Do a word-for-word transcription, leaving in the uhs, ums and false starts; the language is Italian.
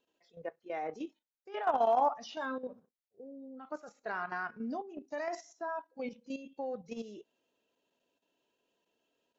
trekking a piedi, però c'è un- una cosa strana, non mi interessa quel tipo di